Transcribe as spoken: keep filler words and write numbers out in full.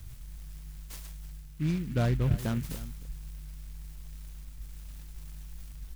He died of cancer.